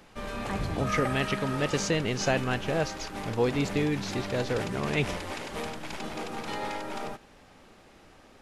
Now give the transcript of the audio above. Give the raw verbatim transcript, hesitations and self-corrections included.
Ultra magical medicine inside my chest. Avoid these dudes. These guys are annoying.